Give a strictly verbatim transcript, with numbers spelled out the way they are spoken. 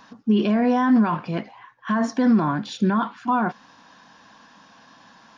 The Ariane rocket has been launched not far